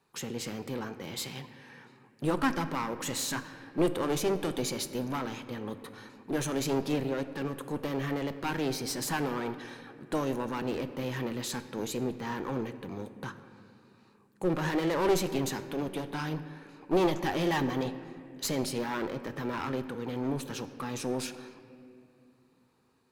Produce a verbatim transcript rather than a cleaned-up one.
tilanteeseen. Joka tapauksessa nyt olisin totisesti valehdellut, jos olisin kirjoittanut, kuten hänelle Pariisissa sanoin, toivovani, ettei hänelle sattuisi mitään onnettomuutta. Kumpa hänelle olisikin sattunut jotain, niin että elämäni, sen sijaan että tämä alituinen mustasukkaisuus